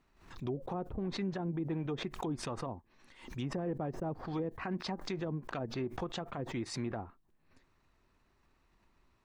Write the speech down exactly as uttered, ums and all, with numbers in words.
녹화 통신 장비 등도 싣고 있어서 미사일 발사 후에 탄착 지점까지 포착할 수 있습니다.